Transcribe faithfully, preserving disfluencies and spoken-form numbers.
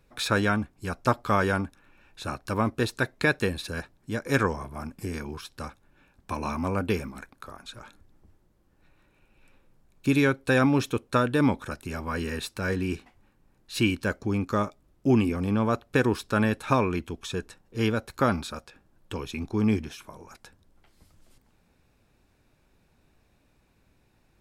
maksajan ja takaajan saattavan pestä kätensä ja eroavan E U:sta palaamalla D-markkaansa. Kirjoittaja muistuttaa demokratiavajeesta eli siitä, kuinka unionin ovat perustaneet hallitukset, eivät kansat, toisin kuin Yhdysvallat.